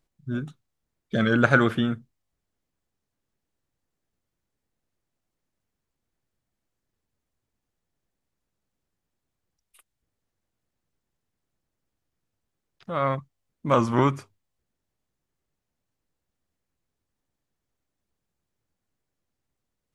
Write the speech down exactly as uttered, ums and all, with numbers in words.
مم. يعني ايه اللي حلو فيه؟ اه، مظبوط.